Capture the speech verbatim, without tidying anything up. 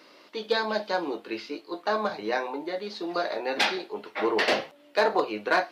Tiga macam nutrisi utama yang menjadi sumber energi untuk burung. Karbohidrat